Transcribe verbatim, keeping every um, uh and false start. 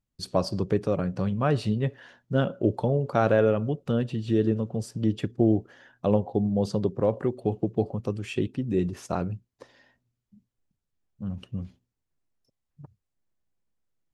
espaço do peitoral. Então, imagine, né, o quão o cara era mutante de ele não conseguir, tipo, a locomoção do próprio corpo por conta do shape dele, sabe? Uhum.